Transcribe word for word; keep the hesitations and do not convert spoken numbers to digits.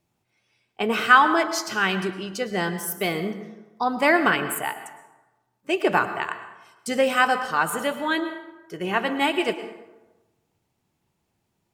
And how much time do each of them spend on their mindset? Think about that. Do they have a positive one? Do they have a negative